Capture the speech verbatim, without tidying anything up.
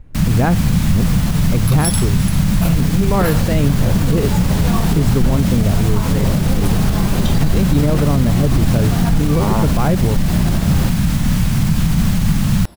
Exactly. Exactly. And Umar is saying that this is the one thing that we were created to do. I think he nailed it on the head because when you look at the Bible,